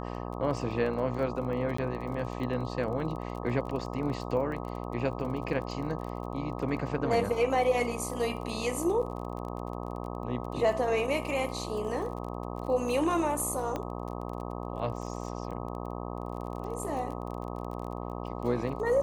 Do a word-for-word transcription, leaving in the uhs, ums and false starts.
Nossa, já é nove horas da manhã, eu já levei minha filha não sei aonde, eu já postei um story, eu já tomei creatina e tomei café da manhã. Levei Maria Alice no hipismo, no hip... já tomei minha creatina, comi uma maçã. Nossa senhora. Pois é. Que coisa, hein? Mas